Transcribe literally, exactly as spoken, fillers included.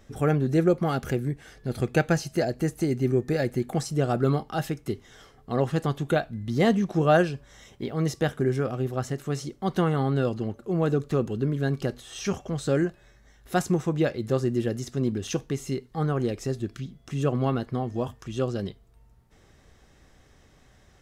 Problème de développement imprévu, notre capacité à tester et développer a été considérablement affectée. On leur souhaite en tout cas bien du courage et on espère que le jeu arrivera cette fois-ci en temps et en heure, donc au mois d'octobre deux mille vingt-quatre sur console. Phasmophobia est d'ores et déjà disponible sur P C en Early Access depuis plusieurs mois maintenant, voire plusieurs années.